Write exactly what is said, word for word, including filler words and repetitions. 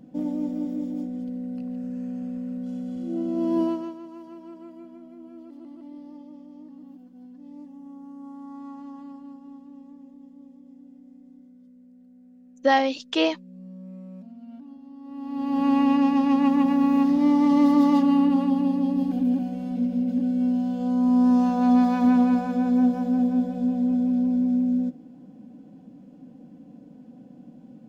¿Sabes qué?